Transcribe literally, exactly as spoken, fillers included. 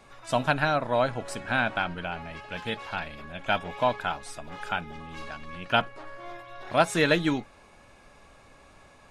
สองพันห้าร้อยหกสิบห้าตามเวลาในประเทศไทยนะครับหัวข้อข่าวสำคัญมีดังนี้ครับรัสเซียและยู